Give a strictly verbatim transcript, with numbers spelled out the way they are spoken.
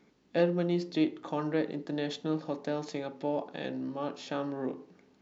Ernani Street Conrad International Hotel Singapore and Martlesham Road